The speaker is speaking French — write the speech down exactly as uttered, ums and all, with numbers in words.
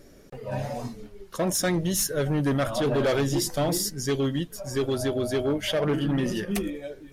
trente-cinq BIS avenue des Martyrs de la Résistance, zéro huit, zéro zéro zéro Charleville-Mézières